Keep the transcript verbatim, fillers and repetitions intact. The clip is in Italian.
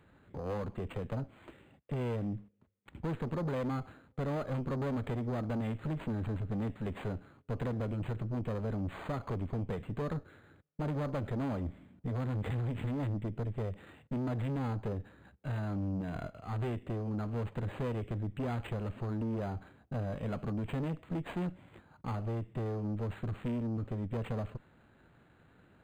porti, eccetera. E questo problema però è un problema che riguarda Netflix, nel senso che Netflix potrebbe ad un certo punto avere un sacco di competitor, ma riguarda anche noi, riguarda anche noi clienti, perché immaginate um, avete una vostra serie che vi piace alla follia uh, e la produce Netflix, avete un vostro film che vi piace alla follia